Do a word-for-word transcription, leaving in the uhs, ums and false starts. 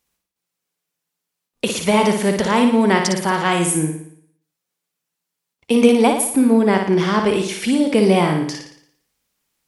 Ich werde für drei Monate verreisen. In den letzten Monaten habe ich viel gelernt.